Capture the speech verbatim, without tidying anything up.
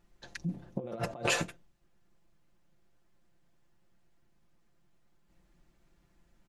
Hola, gazpacho.